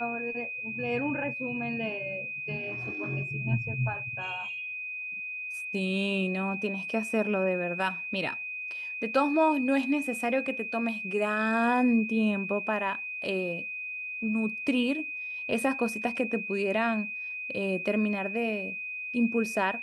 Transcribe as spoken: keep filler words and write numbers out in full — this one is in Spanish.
leer un resumen de, de eso, porque sí me hace falta. Sí, no, tienes que hacerlo de verdad. Mira, de todos modos, no es necesario que te tomes gran tiempo para eh, nutrir esas cositas que te pudieran eh, terminar de impulsar